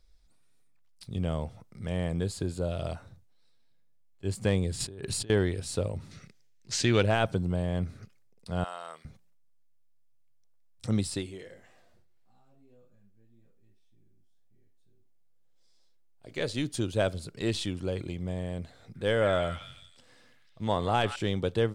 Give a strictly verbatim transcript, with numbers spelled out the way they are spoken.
you know, man, this is uh, this thing is serious. So see what happens, man. Um, let me see here. Audio and video issues here too. I guess YouTube's having some issues lately, man. They're uh, I'm on live stream, but their